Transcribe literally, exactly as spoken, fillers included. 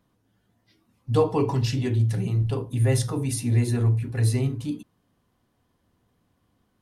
Dopo il Concilio di Trento i vescovi si resero più presenti